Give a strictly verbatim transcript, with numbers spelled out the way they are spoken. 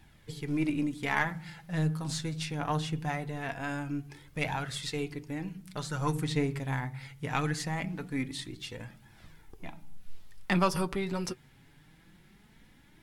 Dat je midden in het jaar uh, kan switchen als je bij, de, um, bij je ouders verzekerd bent. Als de hoofdverzekeraar je ouders zijn, dan kun je dus switchen. Ja. En wat hopen jullie dan te